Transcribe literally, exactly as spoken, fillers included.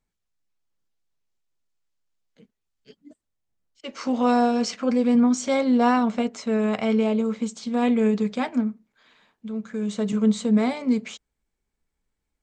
C'est pour, heu, c'est pour de l'événementiel. Là, en fait, heu, elle est allée au festival, heu, de Cannes, donc heu, ça dure une semaine et puis